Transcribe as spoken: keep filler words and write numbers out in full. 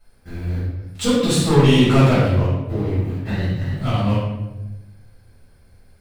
ちょっとストーリー語りは多い。あの